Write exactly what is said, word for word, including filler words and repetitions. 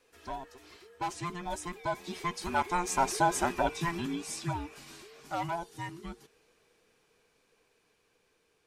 Passionnément, c'est pas qui fête ce matin sa cent cinquantième émission à l'antenne.